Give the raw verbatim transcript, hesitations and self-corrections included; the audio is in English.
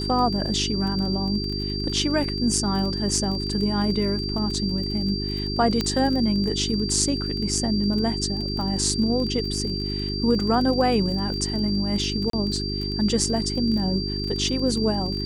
father as she ran along, but she reconciled herself to the idea of parting with him by determining that she would secretly send him a letter by a small gypsy who would run away without telling where she was, and just let him know that she was well